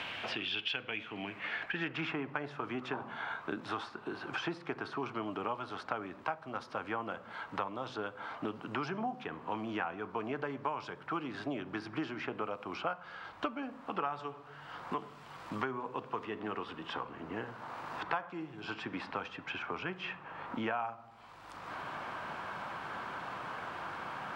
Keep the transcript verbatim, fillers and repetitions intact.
że trzeba ich umówić. Przecież dzisiaj Państwo wiecie, wszystkie te służby mundurowe zostały tak nastawione do nas, że no, dużym łukiem omijają, bo nie daj Boże, któryś z nich by zbliżył się do ratusza, to by od razu no, był odpowiednio rozliczony. Nie? W takiej rzeczywistości przyszło żyć. Ja